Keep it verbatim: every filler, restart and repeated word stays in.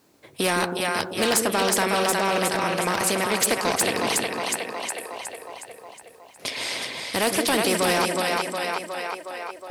Ja, ja millaista valtaa me ollaan valmiita antamaan esimerkiksi tekoälylle. Rekrytointiin voi